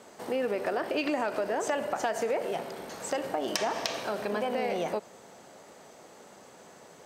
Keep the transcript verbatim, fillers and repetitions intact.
ನೀರು ಬೇಕಲ್ಲ, ಈಗಲೇ ಹಾಕೋದಾ? ಸ್ವಲ್ಪ ಸಾಸಿವೆ ಸ್ವಲ್ಪ ಈಗ. ಓಕೆ, ಮತ್ತೆ